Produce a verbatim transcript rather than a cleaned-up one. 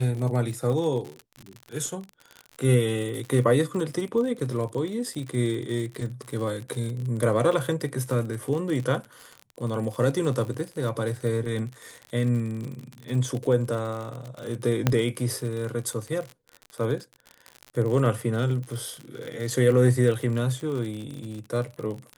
eh, normalizado eso, que, que vayas con el trípode, que te lo apoyes y que, eh, que, que, va- que grabar a la gente que está de fondo y tal, cuando a lo mejor a ti no te apetece aparecer en, en, en su cuenta de, de X eh, red social, ¿sabes? Pero bueno, al final, pues eso ya lo decide el gimnasio y, y tal, pero